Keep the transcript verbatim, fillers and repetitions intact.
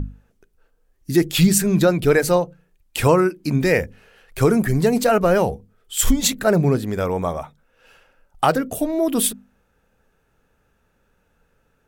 이제 기승전결에서 결인데 결은 굉장히 짧아요. 순식간에 무너집니다. 로마가. 아들 콤모두스